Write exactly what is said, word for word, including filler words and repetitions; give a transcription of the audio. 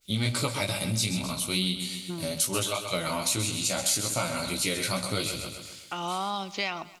因为课排得很紧嘛，所以呃除了上课，然后休息一下，吃个饭，然后就接着上课去了。哦，这样。